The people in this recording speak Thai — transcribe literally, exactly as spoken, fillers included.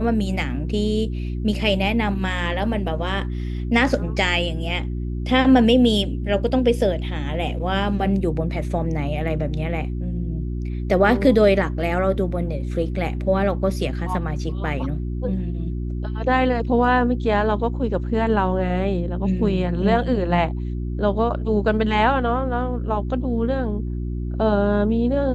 มันมีหนังที่มีใครแนะนำมาแล้วมันแบบว่าน่าสนใจอย่างเงี้ยถ้ามันไม่มีเราก็ต้องไปเสิร์ชหาแหละว่ามันอยู่บนแพลตฟอร์มไหนอะไรแบบเนี้ยแหละอืมแต่ว่าคือโดยหลักแล้วเราดูบน Netflix แหละเพราะว่าเราก็เสียค่าสมาชิกไปเนาะอืมเออได้เลยเพราะว่าเมื่อกี้เราก็คุยกับเพื่อนเราไงเราก็อืมคุยกันอืเรื่องอื่นแหละมเราก็ดูกันไปแล้วอะเนาะแล้วเราก็ดูเรื่องเอ่อมีเรื่อง